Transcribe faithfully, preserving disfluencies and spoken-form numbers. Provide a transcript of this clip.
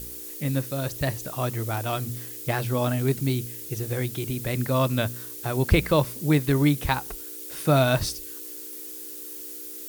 in the first test at Hyderabad. I'm Yas Rana. With me is a very giddy Ben Gardner. Uh, we'll kick off with the recap first.